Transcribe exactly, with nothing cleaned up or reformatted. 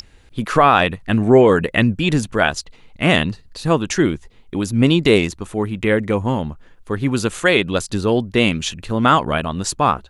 He cried and roared and beat his breast, and, to tell the truth, it was many days before he dared go home, for he was afraid lest his old dame should kill him outright on the spot.